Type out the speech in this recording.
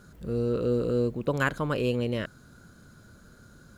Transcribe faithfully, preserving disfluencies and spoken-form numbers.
เออเออเออกูต้องงัดเข้ามาเองเลยเนี่ย